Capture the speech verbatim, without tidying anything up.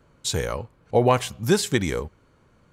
sale, or watch this video.